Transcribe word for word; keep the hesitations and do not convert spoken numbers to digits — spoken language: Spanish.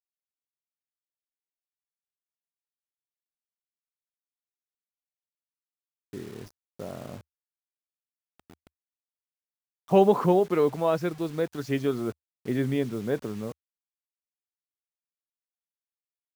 Está... ¿Cómo, cómo? Pero ¿cómo va a ser dos metros si ellos, ellos miden dos metros, ¿no?